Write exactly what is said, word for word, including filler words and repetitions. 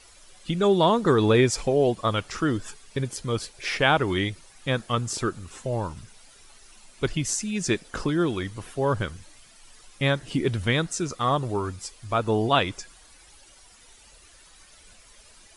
He no longer lays hold on a truth in its most shadowy and uncertain form, but he sees it clearly before him, and he advances onwards by the light